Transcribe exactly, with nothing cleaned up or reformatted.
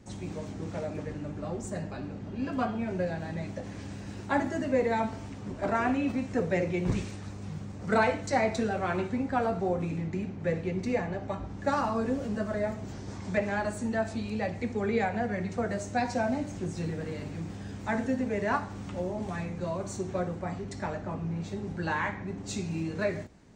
Peacock blue കളറിൽ വരുന്ന blouse and പല്ലു. നല്ല ഭംഗിയുണ്ട് കാണാനായിട്ട്. അടുത്തത് വരാം റാണി വിത്ത് ബെർഗൻഡി. ബ്രൈറ്റ് ആയിട്ടുള്ള റാണി പിങ്ക് കളർ ബോഡിയിൽ ഡീപ്പ് ബെർഗൻഡി ആണ്. പക്ക ആ ഒരു എന്താ പറയുക ബനാറസിൻ്റെ ഫീൽ അടിപൊളിയാണ്. റെഡി ഫോർ ഡെസ്പാച്ച് ആണ്. എക്സ്പ്രസ് ഡെലിവറി ആയിരിക്കും. അടുത്തത് വരാം oh my God super duper hit colour combination black with chilli red.